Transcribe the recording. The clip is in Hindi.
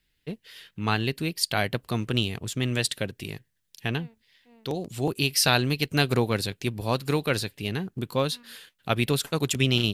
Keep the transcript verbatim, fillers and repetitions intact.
है, मान ले तू एक स्टार्टअप कंपनी है उसमें इन्वेस्ट करती है है ना? हम्म। हम्म। तो वो एक साल में कितना ग्रो कर सकती है? बहुत ग्रो कर सकती है ना, बिकॉज हम्म। अभी तो उसका कुछ भी नहीं